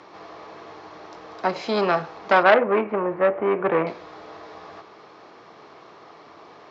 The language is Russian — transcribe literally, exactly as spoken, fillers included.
афина давай выйдем из этой игры